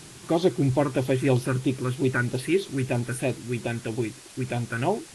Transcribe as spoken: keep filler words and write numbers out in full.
cosa comporta afegir els articles vuitanta-sis, vuitanta-set, vuitanta-vuit, vuitanta-nou